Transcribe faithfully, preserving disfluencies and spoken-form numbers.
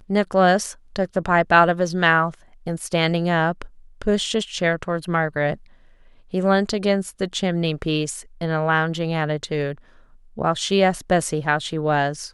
Nicholas took the pipe out of his mouth and, standing up, pushed his chair towards Margaret. He leant against the chimney-piece in a lounging attitude, while she asked Bessie how she was.